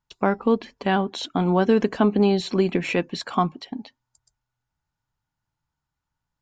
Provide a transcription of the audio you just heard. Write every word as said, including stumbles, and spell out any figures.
sparkled doubts on whether the company's leadership is competent.